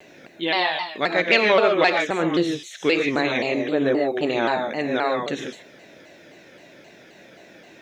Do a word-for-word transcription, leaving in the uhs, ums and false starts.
Yeah. Like, I get a lot of, like, someone just squeezing my hand when they're walking out, and I'll just...